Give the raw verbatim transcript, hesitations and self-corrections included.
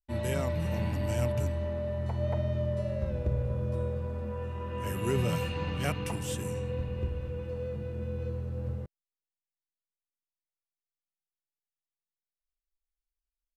Down from the mountain, a river out to sea.